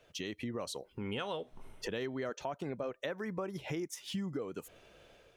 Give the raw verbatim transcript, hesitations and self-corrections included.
J P Russell. Yellow. Today we are talking about Everybody Hates Hugo, the